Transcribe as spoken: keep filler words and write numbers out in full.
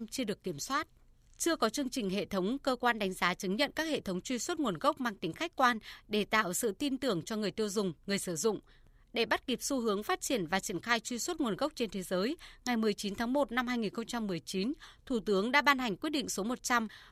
chưa được kiểm soát. Chưa có chương trình hệ thống cơ quan đánh giá chứng nhận các hệ thống truy xuất nguồn gốc mang tính khách quan để tạo sự tin tưởng cho người tiêu dùng, người sử dụng. Để bắt kịp xu hướng phát triển và triển khai truy xuất nguồn gốc trên thế giới, ngày mười chín tháng một năm hai nghìn không trăm mười chín, Thủ tướng đã ban hành quyết định số một trăm